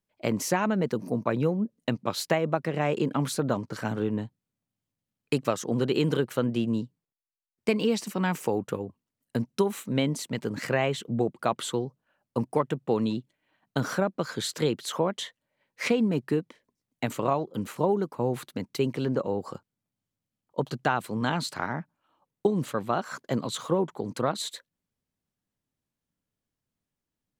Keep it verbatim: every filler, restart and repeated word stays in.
en samen met een compagnon een pastijbakkerij in Amsterdam te gaan runnen. Ik was onder de indruk van Dini. Ten eerste van haar foto. Een tof mens met een grijs bobkapsel, een korte pony, een grappig gestreept schort, geen make-up en vooral een vrolijk hoofd met twinkelende ogen. Op de tafel naast haar, onverwacht en als groot contrast,